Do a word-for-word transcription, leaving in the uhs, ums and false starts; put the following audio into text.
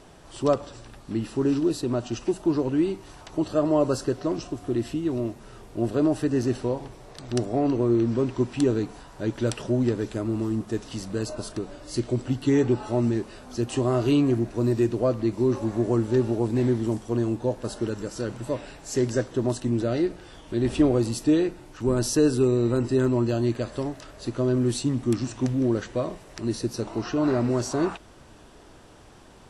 Soit, mais il faut les jouer ces matchs. Et je trouve qu'aujourd'hui, contrairement à Basketland, je trouve que les filles ont, ont vraiment fait des efforts pour rendre une bonne copie avec, avec la trouille, avec un moment une tête qui se baisse, parce que c'est compliqué de prendre, mais vous êtes sur un ring et vous prenez des droites, des gauches, vous vous relevez, vous revenez, mais vous en prenez encore parce que l'adversaire est plus fort. C'est exactement ce qui nous arrive. Mais les filles ont résisté. Je vois un seize vingt et un dans le dernier quart-temps. C'est quand même le signe que jusqu'au bout on ne lâche pas. On essaie de s'accrocher, on est à moins cinq.